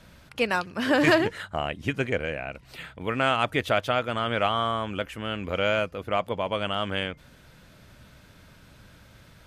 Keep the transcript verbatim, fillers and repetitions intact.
के नाम। हाँ ये तो कह रहे हैं यार, वरना आपके चाचा का नाम है राम, लक्ष्मण, भरत, और फिर आपका पापा का नाम है